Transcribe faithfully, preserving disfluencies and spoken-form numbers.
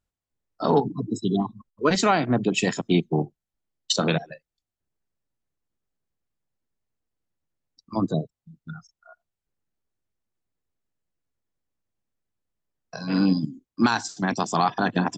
او نبدأ سباحه. وايش رايك نبدا بشيء خفيف ونشتغل عليه؟ ممتاز. ممتاز. أمم، ما سمعتها صراحه، لكن